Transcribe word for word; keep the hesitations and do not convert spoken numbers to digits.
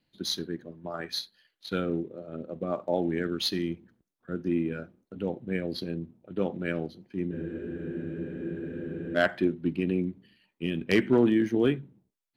specific on mice. So uh, about all we ever see are the uh, adult males and adult males and females. Active beginning in April usually,